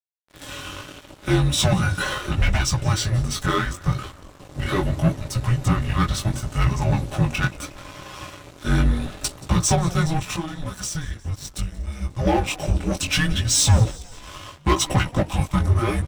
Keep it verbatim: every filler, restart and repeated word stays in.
Um, so maybe it's a blessing in disguise that we haven't gotten to bring down here. I just wanted to do it as a little project. Um, but some of the things I was trying, like I say, was doing the, the large cold water changes, so that's quite a popular thing in the